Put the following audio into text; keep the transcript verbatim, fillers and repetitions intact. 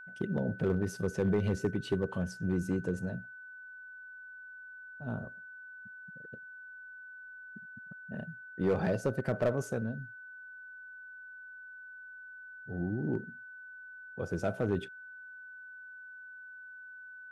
Que bom, pelo visto você é bem receptiva com as visitas, né? Ah, é. E o resto fica para você, né? Uh, você sabe fazer, tipo,